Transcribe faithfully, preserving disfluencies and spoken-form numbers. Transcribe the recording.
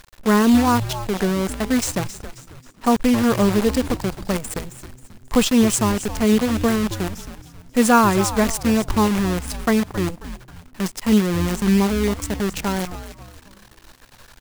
Ram watched the girl's every step, helping her over the difficult places, pushing aside the tangled branches, his eyes resting upon her as frankly, as tenderly as a mother looks at her child.